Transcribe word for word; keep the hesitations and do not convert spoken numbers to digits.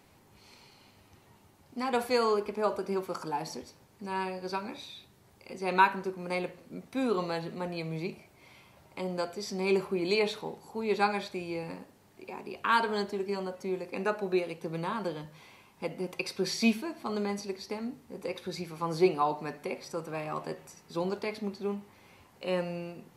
Nou, dan veel, ik heb heel, altijd heel veel geluisterd naar zangers. Zij maken natuurlijk op een hele pure manier muziek. En dat is een hele goede leerschool. Goede zangers die, uh, ja, die ademen natuurlijk heel natuurlijk. En dat probeer ik te benaderen. Het, het expressieve van de menselijke stem. Het expressieve van zingen ook met tekst. Dat wij altijd zonder tekst moeten doen. En